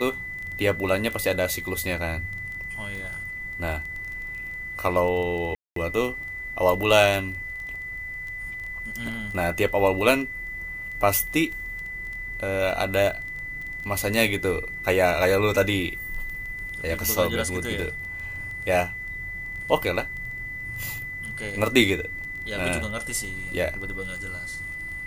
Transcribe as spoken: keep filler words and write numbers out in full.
tuh tiap bulannya pasti ada siklusnya kan. Oh iya. Nah, kalau gua tuh awal bulan. Mm. Nah, tiap awal bulan pasti uh, ada masanya gitu. Kayak kayak lu tadi. Kayak kesel banget gitu. gitu. Ya. Oke okay lah. Oke. Okay. Ngerti gitu. Ya, nah, gue juga ngerti sih. Ya. Tiba-tiba enggak jelas.